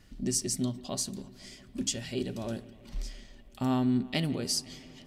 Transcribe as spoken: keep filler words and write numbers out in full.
This is not possible, which I hate about it. Um, anyways,